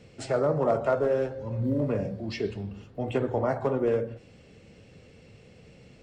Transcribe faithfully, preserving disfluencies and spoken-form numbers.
کردن مرتب موم گوشتون ممکنه کمک کنه به